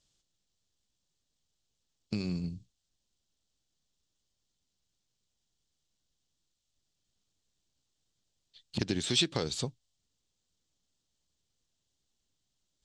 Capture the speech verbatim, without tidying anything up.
음, 걔들이 수시파였어?